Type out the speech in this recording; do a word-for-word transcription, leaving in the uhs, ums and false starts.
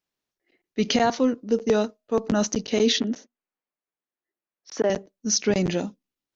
"Be careful with your prognostications," said the stranger.